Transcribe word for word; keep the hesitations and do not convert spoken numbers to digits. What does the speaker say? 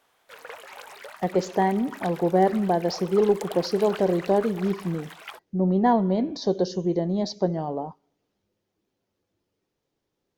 Aquest any, el govern va decidir l'ocupació del territori Yizhny, nominalment sota sobirania espanyola.